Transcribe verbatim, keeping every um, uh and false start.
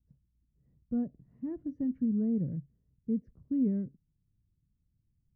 But half a century later, it's clear